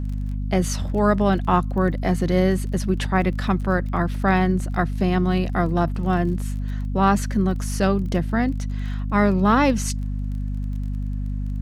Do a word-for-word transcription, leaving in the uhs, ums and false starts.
as horrible and awkward as it is, as we try to comfort our friends, our family, our loved ones, loss can look so different. Our lives